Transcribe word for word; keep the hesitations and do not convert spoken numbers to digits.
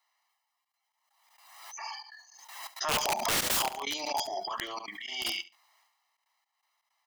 ถ้าผมไปเขายิ่งโมโหกว่าเดิมอีกพี่